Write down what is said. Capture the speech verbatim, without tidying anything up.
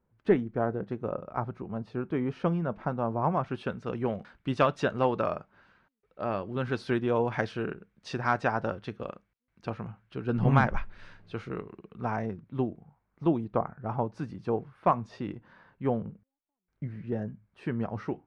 这一边的这个 U P 主们其实对于声音的判断往往是选择用比较简陋的呃，无论是 三 D O 还是其他家的这个叫什么就人头麦吧、嗯、就是来录录一段然后自己就放弃用语言去描述，